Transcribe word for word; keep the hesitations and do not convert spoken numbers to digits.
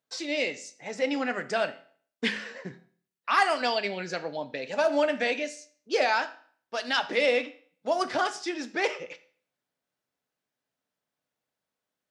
The question is, has anyone ever done it? I don't know anyone who's ever won big. Have I won in Vegas? Yeah, but not big. What would constitute as big?